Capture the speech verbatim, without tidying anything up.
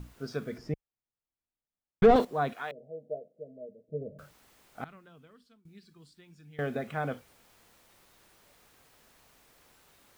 specific scene. Felt like I had heard that somewhere before. I don't know. There were some musical stings in here that kind of